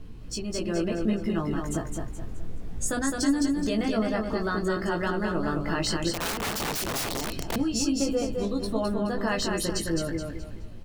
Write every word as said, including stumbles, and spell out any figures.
Çin'de görmek mümkün olmakta. Sanatçının genel olarak kullandığı kavramlar olan karşıtlık, bu işinde de bulut formunda karşımıza çıkıyor.